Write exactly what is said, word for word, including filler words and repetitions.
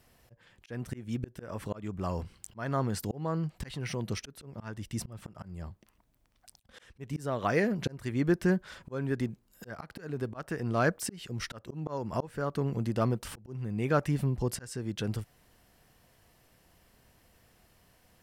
Gentry wie bitte auf Radio Blau. Mein Name ist Roman, technische Unterstützung erhalte ich diesmal von Anja. Mit dieser Reihe, Gentry wie bitte, wollen wir die äh, aktuelle Debatte in Leipzig um Stadtumbau, um Aufwertung und die damit verbundenen negativen Prozesse wie Gentrifizierung